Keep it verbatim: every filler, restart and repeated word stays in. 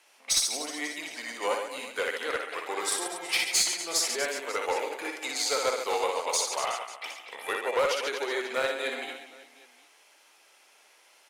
Створює індивідуальні інтер'єри, використовуючи цільноскляні перегородки із загартованого скла. Ви побачите поєднання